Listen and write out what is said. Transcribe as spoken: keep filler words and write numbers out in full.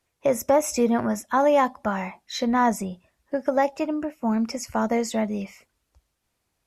His best student was Ali Akbar Shahnazi, who collected and performed his father's radif.